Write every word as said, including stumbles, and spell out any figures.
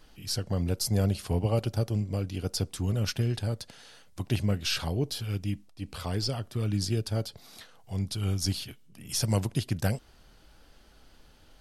ich sag mal, im letzten Jahr nicht vorbereitet hat und mal die Rezepturen erstellt hat, wirklich mal geschaut, die, die Preise aktualisiert hat und äh, sich, ich sag mal, wirklich Gedanken